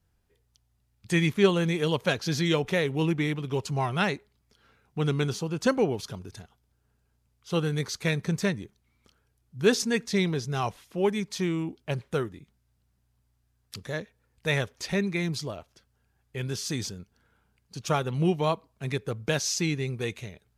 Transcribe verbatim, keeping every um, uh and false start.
Did he feel any ill effects? Is he okay? Will he be able to go tomorrow night when the Minnesota Timberwolves come to town so the Knicks can continue? This Knicks team is now forty-two and thirty. Okay? They have ten games left in this season to try to move up and get the best seeding they can.